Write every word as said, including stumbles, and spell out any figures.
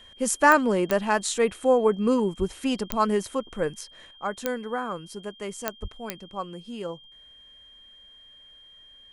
His family that had straightforward moved with feet upon his footprints are turned round so that they set the point upon the heel.